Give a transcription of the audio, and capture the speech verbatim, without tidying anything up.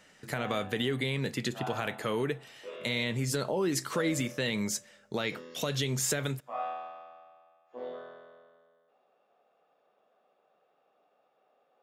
kind of a video game that teaches people how to code. And he's done all these crazy things like pledging seventh.